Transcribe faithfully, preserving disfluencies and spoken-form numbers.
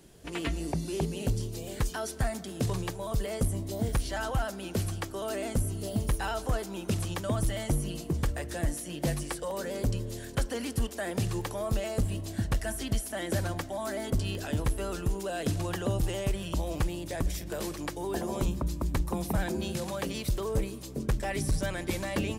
Me, you, baby, outstanding for me, more blessing. Shower me with the currency, avoid me with the nonsense. I can see that it's already. Just a little time, it go come heavy. I can see the signs and I'm born ready. I don't feel Lua, you will love very. Homie, that sugar, who do all on. Confirm me, your more live story. Carry Susan and then I link.